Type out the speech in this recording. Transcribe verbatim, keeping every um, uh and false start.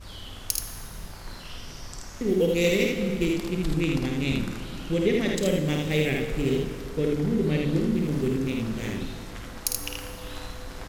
Ongere nikech gin winy mang'eny. Kuonde machon mag Highland Hill kod bungu maduong' miluongo ni Ng'eny Valley.